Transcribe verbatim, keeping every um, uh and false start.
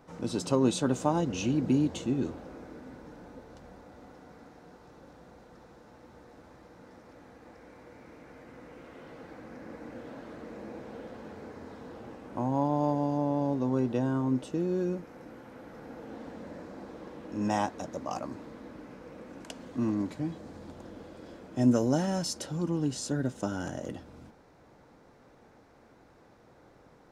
This is totally certified G B two. All the way down to matte at the bottom. Okay. And the last totally certified